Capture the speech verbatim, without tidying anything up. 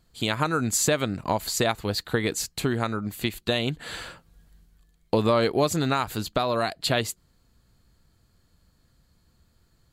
He one hundred seven off Southwest Cricket's two hundred fifteen, although it wasn't enough as Ballarat chased